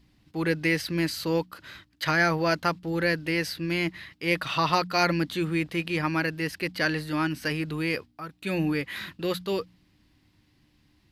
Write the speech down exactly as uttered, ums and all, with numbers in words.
पूरे देश में शोक छाया हुआ था। पूरे देश में एक हाहाकार मची हुई थी कि हमारे देश के चालीस जवान शहीद हुए और क्यों हुए। दोस्तों